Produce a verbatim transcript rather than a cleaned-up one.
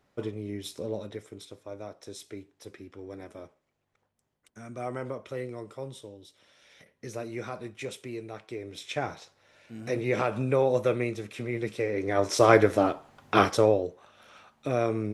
and he used a lot of different stuff like that to speak to people whenever. Um, but I remember playing on consoles, is that you had to just be in that game's chat, mm-hmm. and you had no other means of communicating outside of that at all. Um,